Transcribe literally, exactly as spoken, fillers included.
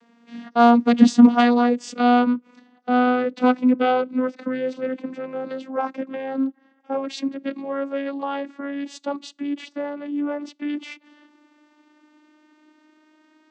Um, but just some highlights, um, uh, talking about North Korea's leader Kim Jong-un as Rocket Man, uh, which seemed a bit more of a lie for a stump speech than a U N speech.